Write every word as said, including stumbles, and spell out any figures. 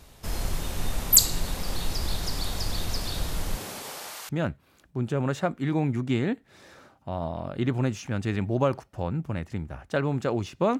문자번호 샵 일공육일 어, 이리 보내주시면 저희들이 모바일 쿠폰 보내드립니다. 짧은 문자 오십 원,